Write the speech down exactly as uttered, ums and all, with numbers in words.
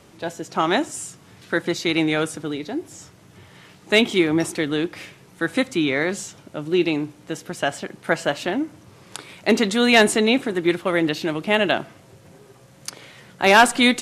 Justice Thomas for officiating the oaths of allegiance. Thank you, Mister Luke, for fifty years of leading this procession. And to Julia and Sydney for the beautiful rendition of O Canada. I ask you to